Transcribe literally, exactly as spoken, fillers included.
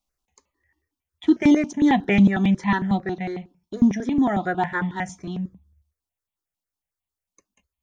تو دلت میاد بنیامین تنها بره؟ اینجوری مراقب هم هستیم.